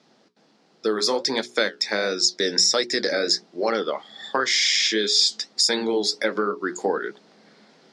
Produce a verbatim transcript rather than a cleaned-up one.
The resulting effect has been cited as one of the harshest singles ever recorded.